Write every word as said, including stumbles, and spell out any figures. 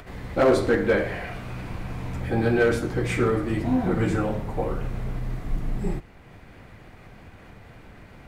That was a big day. And then there's the picture of the original cord.